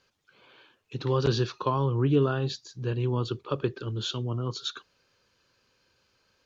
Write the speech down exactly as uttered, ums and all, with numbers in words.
It was as if Carl realized that he was a puppet under someone else's control.